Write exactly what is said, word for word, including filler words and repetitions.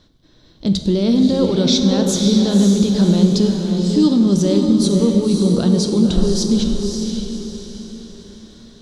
Entblähende oder schmerzlindernde Medikamente führen nur selten zur Beruhigung eines untröstlichen